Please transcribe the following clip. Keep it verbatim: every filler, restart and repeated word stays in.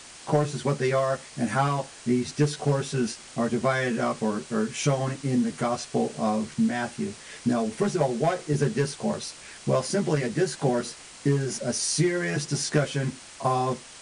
courses, what they are, and how these discourses are divided up or, or shown in the Gospel of Matthew. Now, first of all, what is a discourse? Well, simply a discourse is a serious discussion of